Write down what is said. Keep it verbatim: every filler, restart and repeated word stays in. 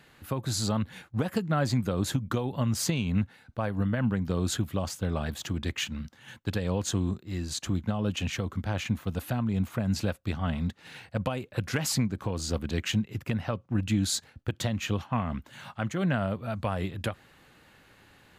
focuses on recognising those who go unseen by remembering those who've lost their lives to addiction. The day also is to acknowledge and show compassion for the family and friends left behind. By addressing the causes of addiction, it can help reduce potential harm. I'm joined now by Doctor